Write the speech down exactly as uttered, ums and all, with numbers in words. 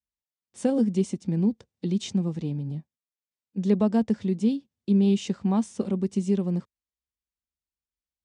Целых десять минут личного времени. Для богатых людей, имеющих массу роботизированных